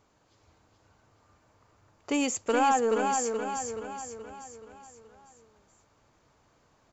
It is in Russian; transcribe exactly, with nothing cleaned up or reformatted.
ты исправилась